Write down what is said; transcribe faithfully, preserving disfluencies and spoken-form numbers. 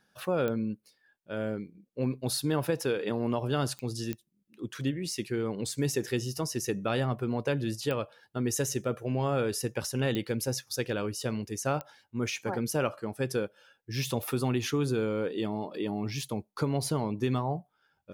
Parfois, euh, euh, on, on se met en fait, et on en revient à ce qu'on se disait au tout début, c'est qu'on se met cette résistance et cette barrière un peu mentale de se dire non mais ça c'est pas pour moi, cette personne-là elle est comme ça, c'est pour ça qu'elle a réussi à monter ça, moi je suis pas ouais. comme ça, alors qu'en fait juste en faisant les choses et en, et en juste en commençant, en démarrant,